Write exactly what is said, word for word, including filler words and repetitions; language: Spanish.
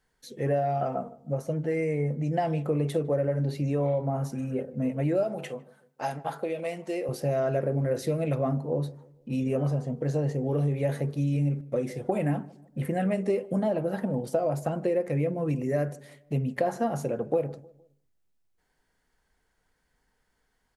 Era bastante dinámico el hecho de poder hablar en dos idiomas y me, me ayudaba mucho. Además que obviamente, o sea, la remuneración en los bancos y digamos en las empresas de seguros de viaje aquí en el país es buena. Y finalmente, una de las cosas que me gustaba bastante era que había movilidad de mi casa hasta el aeropuerto.